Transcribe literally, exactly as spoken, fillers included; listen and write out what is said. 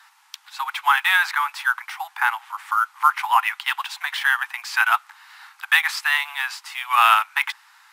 So what you want to do is go into your control panel for, for virtual audio cable. Just make sure everything's set up. The biggest thing is to uh, make